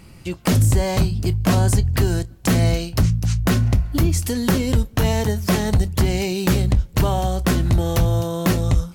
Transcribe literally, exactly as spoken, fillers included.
You could say it was a good day, at least a little better than the day in Baltimore.